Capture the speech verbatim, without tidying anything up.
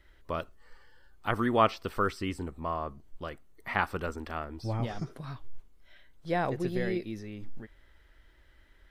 But I've rewatched the first season of Mob like half a dozen times. Wow. Yeah. Wow. Yeah, it's we... a very easy. Re-